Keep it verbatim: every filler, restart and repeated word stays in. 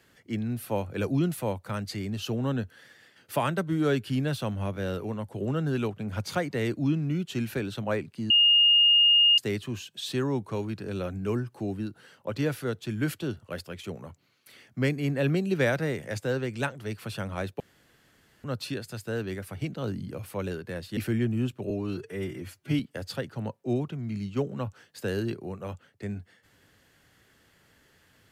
inden for, eller uden for karantænezonerne. For andre byer i Kina, som har været under coronanedlukning, har tre dage uden nye tilfælde som regel givet status zero covid eller nul covid, og det har ført til løftede restriktioner. Men en almindelig hverdag er stadigvæk langt væk fra Shanghais borgere. Tirsdag stadigvæk er forhindret i at forlade deres hjem. Ifølge nyhedsbureauet A F P er tre komma otte millioner stadig under den